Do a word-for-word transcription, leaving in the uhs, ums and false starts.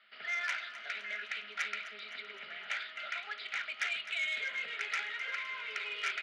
And everything you do, cause you do it well. Don't know what you got me thinking.